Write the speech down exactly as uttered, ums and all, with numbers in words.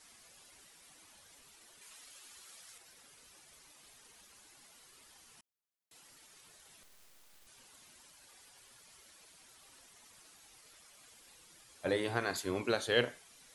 Vale, Johanna, ha sido un placer.